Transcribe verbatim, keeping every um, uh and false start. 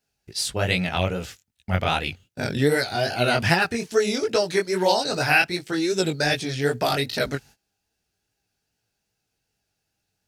sweating out of my body. Uh, you're, I, and I'm happy for you. Don't get me wrong. I'm happy for you that it matches your body temperature.